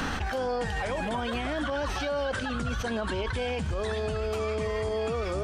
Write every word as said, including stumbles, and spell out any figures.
म यहाँ बस्यो तिमीसँग भेटेको।